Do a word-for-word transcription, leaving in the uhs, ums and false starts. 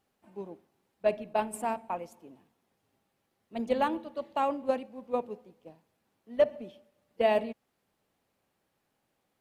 buruk bagi bangsa Palestina. Menjelang tutup tahun dua ribu dua puluh tiga, lebih dari